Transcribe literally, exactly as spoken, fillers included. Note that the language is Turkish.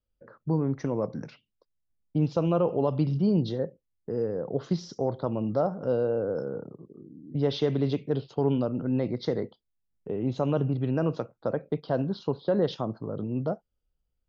Bu mümkün olabilir. İnsanlara olabildiğince e, ofis ortamında e, yaşayabilecekleri sorunların önüne geçerek, e, insanları birbirinden uzak tutarak ve kendi sosyal yaşantılarını da